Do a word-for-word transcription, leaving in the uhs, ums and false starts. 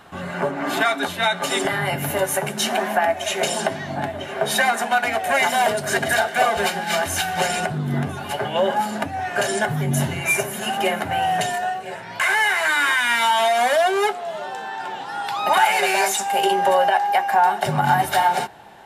Shout to Shot T. Tonight it feels like a chicken factory. Shout out to my nigga Primo in that building. Got nothing to lose if you get me. Ow! Ladies! Board up your car, put my eyes down.